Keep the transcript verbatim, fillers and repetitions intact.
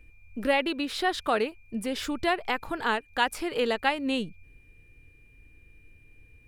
Grady বিশ্বাস করে যে শ্যুটার এখন আর কাছের এলাকায় নেই।